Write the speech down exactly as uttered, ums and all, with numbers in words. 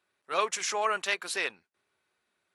Row to shore and take us in.